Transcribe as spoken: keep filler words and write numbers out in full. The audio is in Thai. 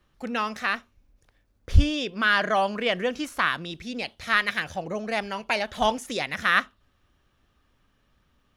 คุณน้องคะพี่มาร้องเรียนเรื่องที่สามีพี่เนี่ยทานอาหารของโรงแรมน้องไปแล้วท้องเสียนะคะ